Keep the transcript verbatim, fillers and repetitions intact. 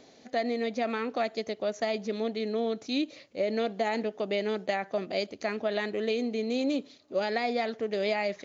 tanino jaman ko accete ko sayji mundi noti e noddando ko be nodda kon bayti kanko lando leydi nini wala yaltude o yaay